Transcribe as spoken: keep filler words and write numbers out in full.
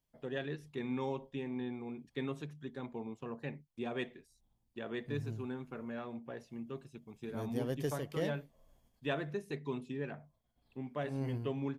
factoriales que no tienen un, que no se explican por un solo gen. Diabetes. Diabetes uh-huh. es una enfermedad, un padecimiento que se considera multifactorial. ¿Diabetes se qué? Diabetes se considera un padecimiento uh-huh.